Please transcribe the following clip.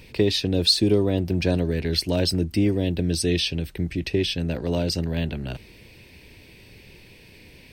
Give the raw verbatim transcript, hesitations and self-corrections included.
The application of pseudo-random generators lies in the de-randomization of computation that relies on randomness.